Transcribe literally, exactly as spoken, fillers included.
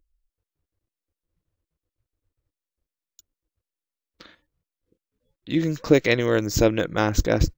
You can click anywhere in the subnet mask